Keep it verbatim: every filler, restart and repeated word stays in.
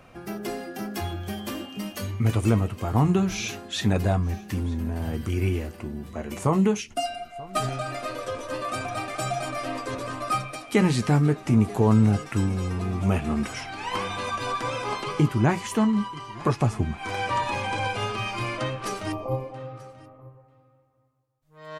Με το βλέμμα του παρόντος συναντάμε την εμπειρία του παρελθόντος και αναζητάμε την εικόνα του μέλλοντος. Ή τουλάχιστον προσπαθούμε.